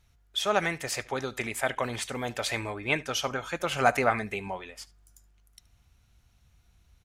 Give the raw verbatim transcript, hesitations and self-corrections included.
Solamente se puede utilizar con instrumentos en movimiento sobre objetos relativamente inmóviles.